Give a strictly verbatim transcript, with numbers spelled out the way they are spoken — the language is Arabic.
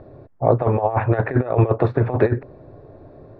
اه طب ما هو احنا كده، اما التصنيفات ايه؟